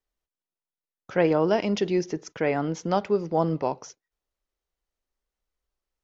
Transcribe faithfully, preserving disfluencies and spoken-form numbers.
Crayola introduced its crayons not with one box.